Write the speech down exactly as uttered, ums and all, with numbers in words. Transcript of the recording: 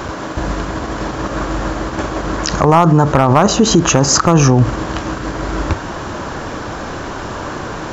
Ладно, про Васю сейчас скажу.